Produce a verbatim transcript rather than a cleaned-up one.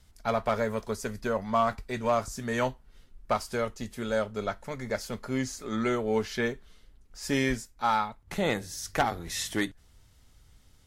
À l'appareil, votre serviteur Marc-Édouard Siméon, pasteur titulaire de la congrégation Christ Le Rocher, seize à quinze Carey Street.